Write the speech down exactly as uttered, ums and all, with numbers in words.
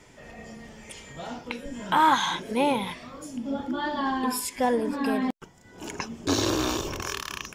Ah, man. This skull is good.